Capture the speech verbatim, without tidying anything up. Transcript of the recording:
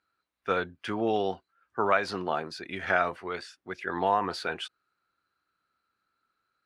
the dual horizon lines that you have with with your mom, essentially.